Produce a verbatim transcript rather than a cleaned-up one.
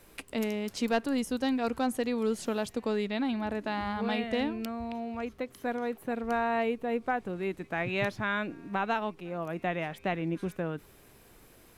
E, txibatu dizuten gaurkoan zeri buruz solastuko direna, Aimar eta Maite? Bueno, Maitek zerbait zerbait aipatu dit, eta egia esan badagokio baita ere asteari nik uste dut.